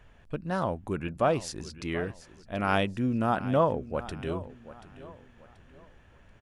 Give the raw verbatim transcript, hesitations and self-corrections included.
But now good advice is dear, and I do not know what to do.